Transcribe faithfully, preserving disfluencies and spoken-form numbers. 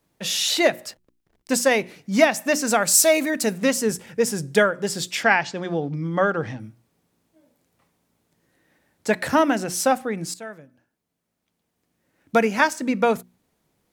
a shift to say, yes, this is our Savior, to this is, this is dirt, this is trash, then we will murder him. To come as a suffering servant. But he has to be both